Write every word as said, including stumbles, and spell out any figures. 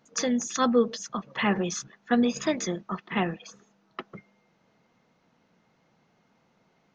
Western suburbs of Paris from the center of Paris.